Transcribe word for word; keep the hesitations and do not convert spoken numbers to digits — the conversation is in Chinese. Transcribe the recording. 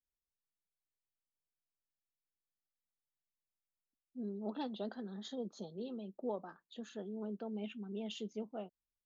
嗯，我感觉可能是简历没过吧，就是因为都没什么面试机会。